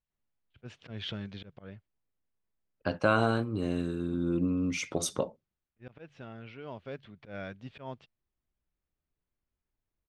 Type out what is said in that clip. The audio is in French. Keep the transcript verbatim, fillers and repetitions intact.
Je sais pas si t'en- je t'en ai déjà parlé. Catan, euh, je pense pas. Et en fait, c'est un jeu en fait où tu as différents types.